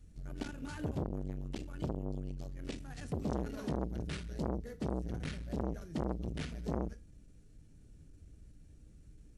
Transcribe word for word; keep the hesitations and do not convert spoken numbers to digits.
Hablar malo, porque motivan a un público que me está escuchando. Que